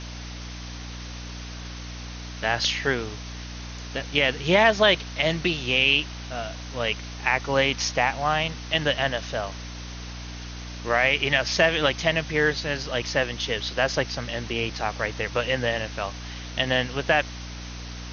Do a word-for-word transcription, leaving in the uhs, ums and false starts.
That's true. That, yeah, he has like N B A uh, like accolade stat line in the N F L. Right? You know, seven like ten appearances, like seven chips. So that's like some N B A talk right there, but in the N F L. And then with that